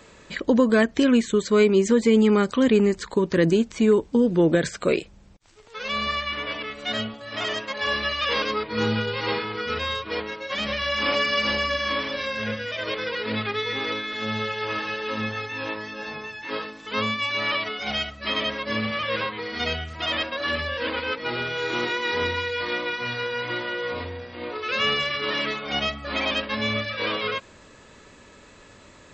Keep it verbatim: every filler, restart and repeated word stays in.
obogatili su svojim izvođenjima klarinetsku tradiciju u Bugarskoj.